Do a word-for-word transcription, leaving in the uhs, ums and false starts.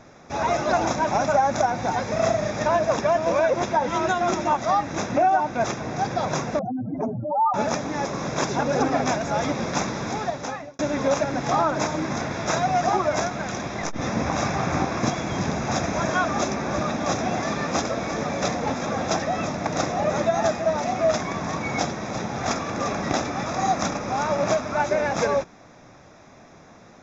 Asa, asa, asa. Gato, gato, eh.